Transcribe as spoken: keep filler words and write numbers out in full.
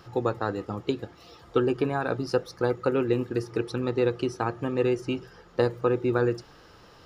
आपको बता देता हूँ, ठीक है। तो लेकिन यार अभी सब्सक्राइब कर लो, लिंक डिस्क्रिप्शन में दे रखी है, साथ में मेरे इसी टेक फॉर एपी वाले